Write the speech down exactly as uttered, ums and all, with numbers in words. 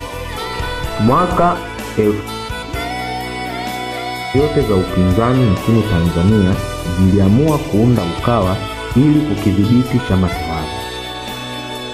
Mwaka elfu yote za upinzani nchini Tanzania ziliamua kuunda Ukawa ili kukidhibiti chama tawala.